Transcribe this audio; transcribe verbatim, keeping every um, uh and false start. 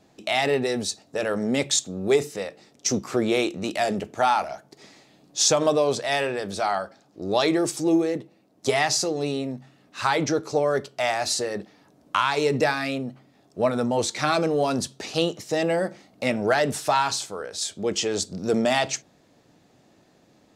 additives that are mixed with it to create the end product. Some of those additives are lighter fluid, gasoline, hydrochloric acid, iodine, one of the most common ones, paint thinner, and red phosphorus, which is the match